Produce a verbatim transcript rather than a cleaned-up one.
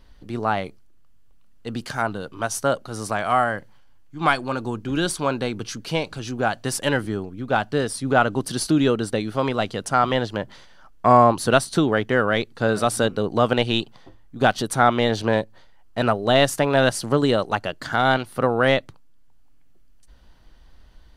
be like, it be kind of messed up because it's like, all right, you might want to go do this one day, but you can't because you got this interview. You got this. You got to go to the studio this day. You feel me? Like your time management. Um, so that's two right there, right? Because I said the love and the hate. You got your time management. And the last thing that's really a like a con for the rap